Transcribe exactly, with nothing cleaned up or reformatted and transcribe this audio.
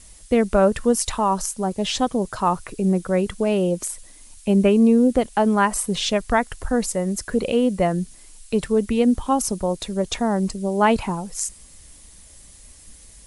Their boat was tossed like a shuttlecock in the great waves, and they knew that unless the shipwrecked persons could aid them, it would be impossible to return to the lighthouse.